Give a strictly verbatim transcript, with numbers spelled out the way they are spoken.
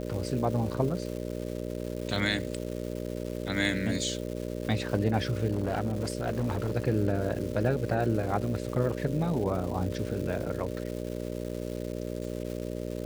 التفاصيل بعد ما نخلص. تمام تمام ماشي ماشي. خلينا اشوف انا بس اقدم لحضرتك البلاغ بتاع عدم استقرار الخدمه وهنشوف الراوتر.